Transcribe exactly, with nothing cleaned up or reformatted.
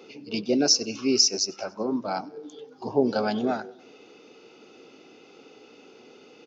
rigena serivisi zitagomba guhungabanywa